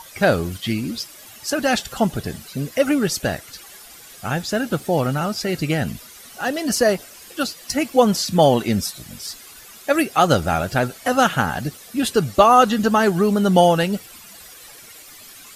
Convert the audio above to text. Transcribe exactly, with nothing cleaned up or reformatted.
Cove, Jeeves. So dashed competent in every respect. I've said it before, and I'll say it again. I mean to say, just take one small instance. Every other valet I've ever had used to barge into my room in the morning,